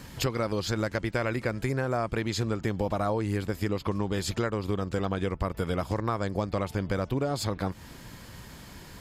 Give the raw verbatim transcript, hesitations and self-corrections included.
ocho grados en la capital alicantina. La previsión del tiempo para hoy es de cielos con nubes y claros durante la mayor parte de la jornada. En cuanto a las temperaturas, alcanzan